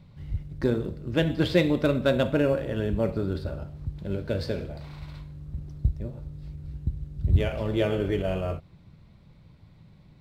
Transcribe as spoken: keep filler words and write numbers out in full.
que veinticinco o treinta años pero el muerto de estaba, el cáncer là. Tu vois? Il y a, on lui a enlevé la, la